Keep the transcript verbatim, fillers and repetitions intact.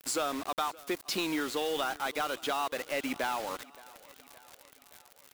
was um, about fifteen years old, I, I got a job at Eddie Bauer.